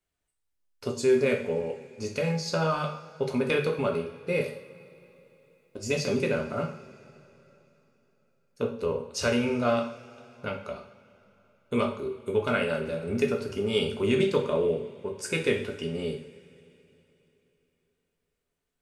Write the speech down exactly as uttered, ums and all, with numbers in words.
途中でこう自転車を止めてるとこまで行って自転車を見てたのかな。ちょっと車輪がなんかうまく動かないなみたいなの見てた時にこう指とかをこうつけてる時に